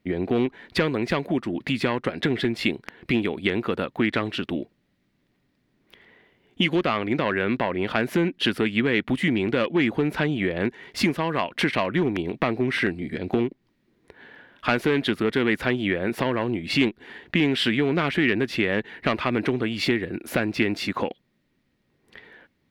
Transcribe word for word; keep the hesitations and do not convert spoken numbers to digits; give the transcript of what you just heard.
员工将能向雇主递交转正申请，并有严格的规章制度。一股党领导人宝林韩森指责一位不具名的未婚参议员性骚扰至少六名办公室女员工。韩森指责这位参议员骚扰女性，并使用纳税人的钱让他们中的一些人三缄其口。